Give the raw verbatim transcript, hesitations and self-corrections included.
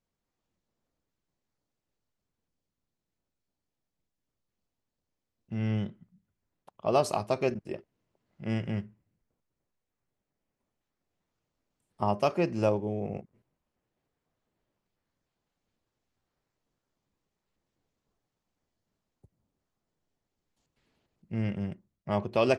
امم. خلاص اعتقد. امم. اعتقد لو. امم. انا كنت اقول لك